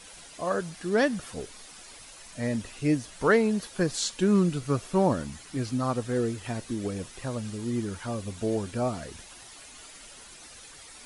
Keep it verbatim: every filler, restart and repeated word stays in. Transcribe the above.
are dreadful, and his brains festooned the thorn is not a very happy way of telling the reader how the boar died.